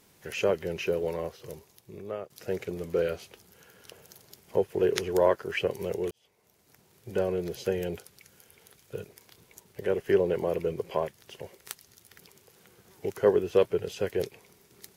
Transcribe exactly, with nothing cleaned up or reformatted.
A shotgun shell went off, so I'm not thinking the best. Hopefully it was a rock or something that was down in the sand. But I got a feeling it might have been the pot. So we'll cover this up in a second